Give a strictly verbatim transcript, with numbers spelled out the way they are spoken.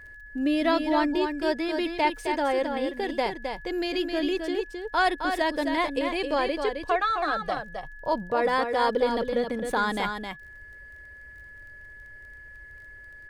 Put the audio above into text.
मेरा गुआंढी कदें बी टैक्स दायर नेईं करदा ऐ ते मेरी ग'ली च हर कुसै कन्नै एह्दे बारे च फढ़ां मारदा ऐ। ओह् बड़ा काबले नफरत इन्सान ऐ।